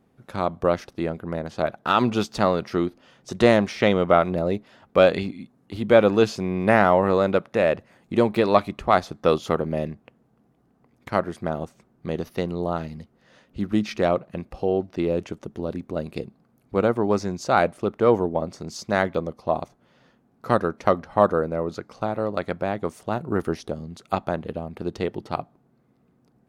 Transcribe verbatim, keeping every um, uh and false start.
Cobb brushed the younger man aside. I'm just telling the truth. It's a damn shame about Nellie, but he, he better listen now or he'll end up dead. You don't get lucky twice with those sort of men. Carter's mouth made a thin line. He reached out and pulled the edge of the bloody blanket. Whatever was inside flipped over once and snagged on the cloth. Carter tugged harder, and there was a clatter like a bag of flat river stones upended onto the tabletop.